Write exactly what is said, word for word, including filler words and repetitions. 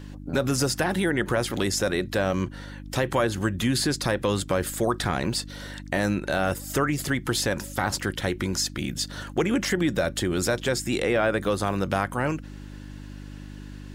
Now, there's a stat here in your press release that it um, Typewise reduces typos by four times and uh, thirty-three percent faster typing speeds. What do you attribute that to? Is that just the A I that goes on in the background?